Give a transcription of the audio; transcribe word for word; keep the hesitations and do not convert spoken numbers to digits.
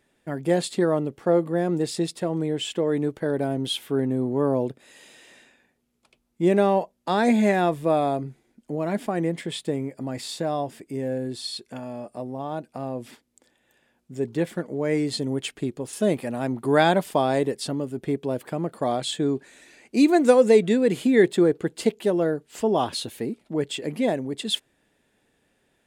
Our guest here on the program, this is Tell Me Your Story, New Paradigms for a New World. You know, I have, um, what I find interesting myself is uh, a lot of the different ways in which people think. And I'm gratified at some of the people I've come across who, even though they do adhere to a particular philosophy, which, again, which is